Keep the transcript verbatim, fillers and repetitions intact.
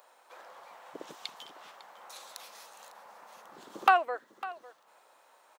Over. Over.